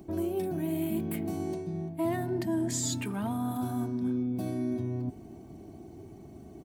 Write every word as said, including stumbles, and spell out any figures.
lyric and a strum.